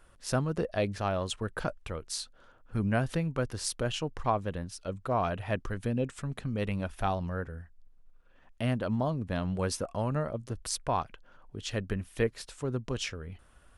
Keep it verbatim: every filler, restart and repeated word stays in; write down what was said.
Some of the exiles were cutthroats, whom nothing but the special providence of God had prevented from committing a foul murder. And among them was the owner of the spot which had been fixed for the butchery.